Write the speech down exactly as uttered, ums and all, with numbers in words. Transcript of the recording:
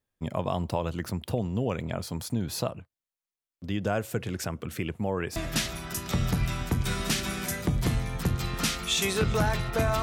av antalet liksom tonåringar som snusar. Det är ju därför till exempel Philip Morris She's a black belt.